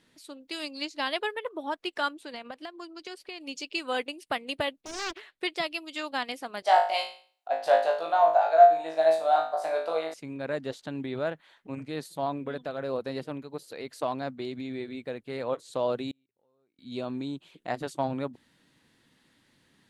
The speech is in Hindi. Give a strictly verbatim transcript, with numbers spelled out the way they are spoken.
सुनती हूँ इंग्लिश गाने, पर मैंने बहुत ही कम सुने, मतलब मुझ- मुझे उसके नीचे की वर्डिंग्स पढ़नी पड़ती है, फिर जाके मुझे वो गाने समझ आते हैं। अच्छा अच्छा, तो ना होता अगर आप इंग्लिश गाने सुनना पसंद करते हो, तो एक सिंगर है जस्टिन बीबर, उनके सॉन्ग बड़े हम्म। तगड़े होते हैं। जैसे उनके कुछ एक सॉन्ग है बेबी बेबी करके, और सॉरी, यमी, ऐसे सॉन्ग